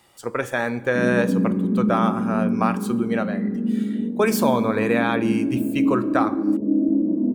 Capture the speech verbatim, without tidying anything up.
presente soprattutto da uh, marzo duemilaventi. Quali sono le reali difficoltà?